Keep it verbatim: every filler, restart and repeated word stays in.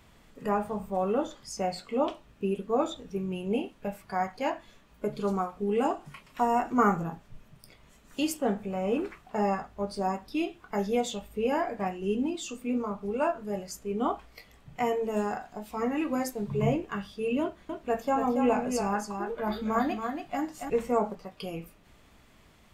Γάλφα-φόλος, Σέσκλο, Πύργος, Διμήνη, Πευκάκια, Πετρομαγούλα, ε, Μάνδρα. Eastern Plain, ε, Οτζάκι, Αγία Σοφία, Γαλήνη, Σουφλή Μαγούλα, Βελεστίνο. And uh, finally Western Plain, Achilleon, Πλατιά Μαγούλα, Ζάρκου, Ραχμάνι and the Theopatra Cave.